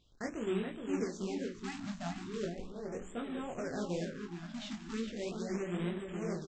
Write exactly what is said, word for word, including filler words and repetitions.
I believe Peter came to acquaint himself with you, that somehow or other he should bring Meg into the next world.